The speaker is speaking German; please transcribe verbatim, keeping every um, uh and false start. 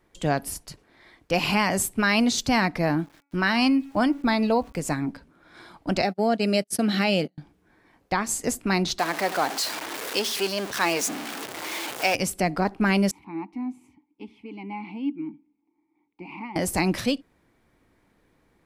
stürzt. Der Herr ist meine Stärke, mein und mein Lobgesang. Und er wurde mir zum Heil. Das ist mein starker Gott. Ich will ihn preisen. Er ist der Gott meines Vaters. Ich will ihn erheben. Der Herr ist ein Krieg.